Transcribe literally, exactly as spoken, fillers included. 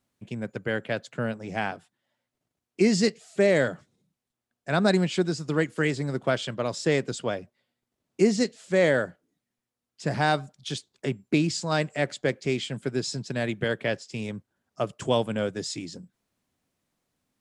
that the Bearcats currently have. Is it fair? And I'm not even sure this is the right phrasing of the question, but I'll say it this way. Is it fair to have just a baseline expectation for this Cincinnati Bearcats team of twelve and oh this season?